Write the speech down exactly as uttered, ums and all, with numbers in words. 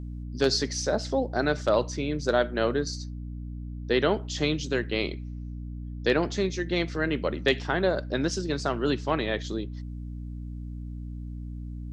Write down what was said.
the successful N F L teams that I've noticed, they don't change their game. They don't change their game for anybody. They kind of, and this is going to sound really funny actually,